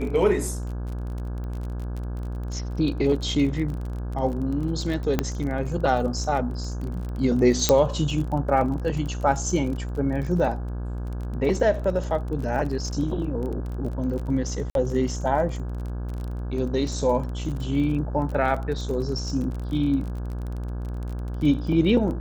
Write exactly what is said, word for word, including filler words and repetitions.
mentores? Sim, eu tive alguns mentores que me ajudaram, sabe? E eu dei sorte de encontrar muita gente paciente para me ajudar. Desde a época da faculdade, assim, ou, ou quando eu comecei a fazer estágio, eu dei sorte de encontrar pessoas assim que, que, que iriam